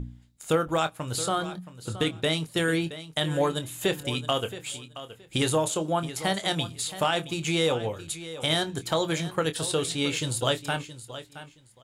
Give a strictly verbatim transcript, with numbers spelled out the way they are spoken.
Third Rock from the Sun, The Big Bang Theory, and more than fifty others. He has also won ten Emmys, five D G A Awards, and the Television Critics Association's Lifetime